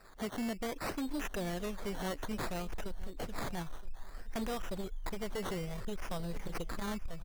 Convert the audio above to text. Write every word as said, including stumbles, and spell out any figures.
taking the box from his girdle he helped himself to a pinch of snuff, and offered it to the vizier, who followed his example.